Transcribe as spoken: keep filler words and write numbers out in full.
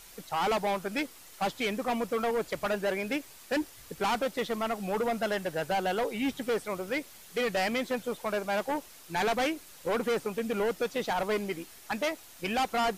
చాలా బాగుంటుంది. ఫస్ట్ ఎందుకు అమ్ముతుండవో చెప్పడం జరిగింది. దెన్ ఈ ప్లాట్ వచ్చేసి మనకు మూడు వందల రెండు గజాలలో ఈస్ట్ ఫేస్ ఉంటుంది. దీని డైమెన్షన్ చూసుకుంటే మనకు నలభై రోడ్ ఫేస్ ఉంటుంది. లోతు వచ్చేసి అరవై ఎనిమిది అంటే విల్లా ప్రా